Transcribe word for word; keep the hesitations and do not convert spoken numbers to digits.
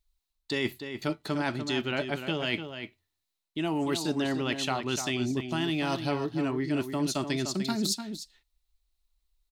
Dave, Dave, come, come happy to, but I, I feel like, like, you know, when we're sitting there and we're like shot listing, we're planning out how, we're, you know, we're going to film something. And sometimes